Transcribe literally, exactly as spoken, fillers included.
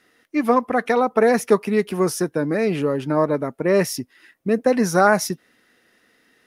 E vamos para aquela prece que eu queria que você também, Jorge, na hora da prece, mentalizasse